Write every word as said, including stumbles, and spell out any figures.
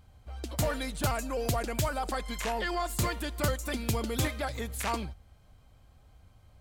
Only John know why them all a fight to come. It was twenty thirteen when me lick that hit song.